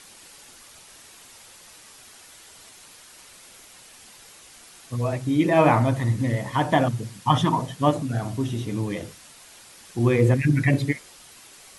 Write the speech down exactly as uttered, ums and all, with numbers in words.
هو تقيل قوي عامة إن حتى لو عشرة أشخاص ما يعرفوش يشيلوه يعني. وزمان ما كانش فيه